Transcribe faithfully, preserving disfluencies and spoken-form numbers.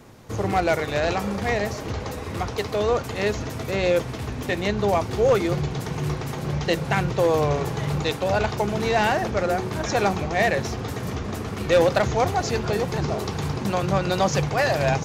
Formar la realidad de las mujeres, más que todo es eh, teniendo apoyo de tanto de todas las comunidades, ¿verdad?, hacia las mujeres. De otra forma siento yo que no, no, no, no, no se puede, ¿verdad?